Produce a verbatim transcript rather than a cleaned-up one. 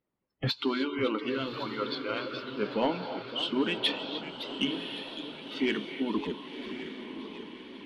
Estudio biología en las universidades de Bonn, Zúrich y Friburgo.